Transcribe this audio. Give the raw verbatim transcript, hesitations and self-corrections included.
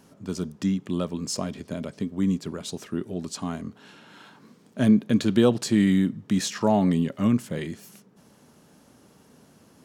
there's a deep level inside here that I think we need to wrestle through all the time. And and to be able to be strong in your own faith